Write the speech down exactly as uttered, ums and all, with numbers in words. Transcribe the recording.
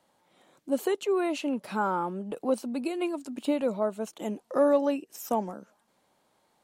The situation calmed with the beginning of the potato harvest in early summer.